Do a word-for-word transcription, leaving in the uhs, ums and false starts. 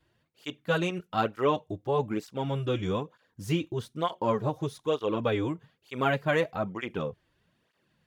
শীতকালীন আৰ্দ্ৰ উপ-গ্ৰীষ্মমণ্ডলীয়, যি উষ্ণ অৰ্ধ-শুষ্ক জলবায়ুৰ সীমাৰেখাৰে আবৃত।